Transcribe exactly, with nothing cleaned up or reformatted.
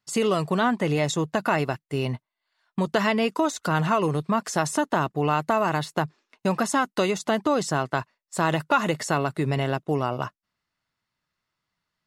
silloin kun anteliaisuutta kaivattiin, mutta hän ei koskaan halunnut maksaa sataa pulaa tavarasta, jonka saattoi jostain toisaalta saada kahdeksallakymmenellä pulalla.